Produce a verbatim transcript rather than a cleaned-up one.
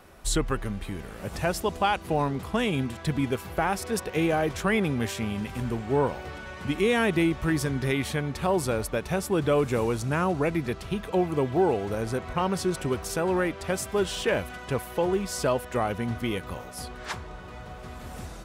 supercomputer, a Tesla platform claimed to be the fastest A I training machine in the world. The A I Day presentation tells us that Tesla Dojo is now ready to take over the world as it promises to accelerate Tesla's shift to fully self-driving vehicles.